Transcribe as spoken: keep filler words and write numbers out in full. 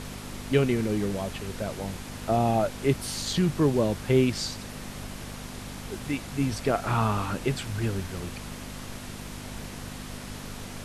You don't even know you're watching it that long. Uh, it's super well paced. The, these guys, ah, it's really, really good.